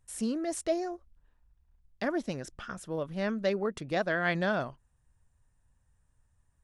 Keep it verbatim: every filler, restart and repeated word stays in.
See, Miss Dale? Everything is possible of him. They were together, I know.